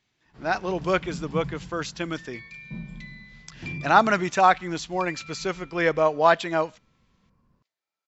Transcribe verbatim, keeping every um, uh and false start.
And that little book is the book of First Timothy. And I'm going to be talking this morning specifically about watching out